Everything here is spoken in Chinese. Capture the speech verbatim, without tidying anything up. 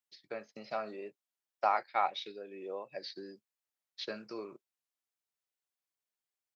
是更倾向于打卡式的旅游，还是深度